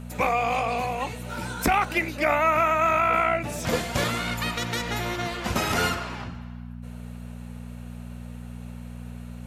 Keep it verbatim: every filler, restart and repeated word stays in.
Ball Talking Guards.